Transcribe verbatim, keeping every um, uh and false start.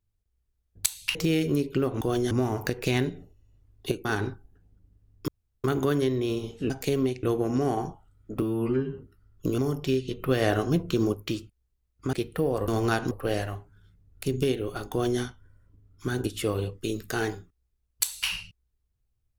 Tye nyig lok gonya mo keken i man ma gonye ni lake me lobo mo dul nyo tye ki twero me timo tic ma kituro ngat mutwero ki bedo agonya ma kicoyo piny kany.